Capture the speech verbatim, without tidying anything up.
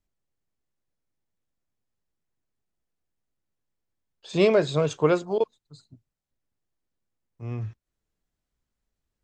Sim, mas são escolhas boas. Hum.